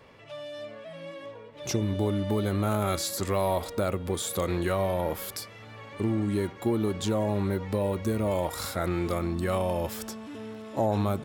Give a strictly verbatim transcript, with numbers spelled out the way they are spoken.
چون بلبل مست راه در بستان یافت، روی گل و جام باده را خندان یافت. آمد